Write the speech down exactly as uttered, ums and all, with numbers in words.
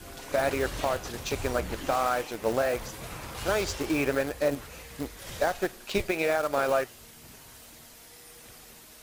fattier parts of the chicken, like the thighs or the legs. And I used to eat them, and, and after keeping it out of my life